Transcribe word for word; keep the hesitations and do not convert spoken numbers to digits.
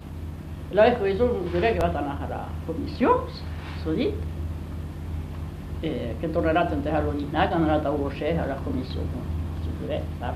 Alors, je voudrais que va a la commission, se dit, que tornerà a tentare l'ordinaria, andrà a uscire alla commissione, si deve